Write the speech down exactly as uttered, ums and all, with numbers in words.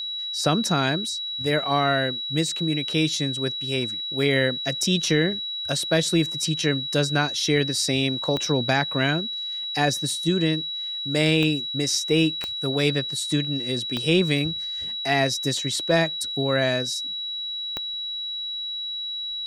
Sometimes there are miscommunications with behavior where a teacher, especially if the teacher does not share the same cultural background as the student, may mistake the way that the student is behaving as disrespect or as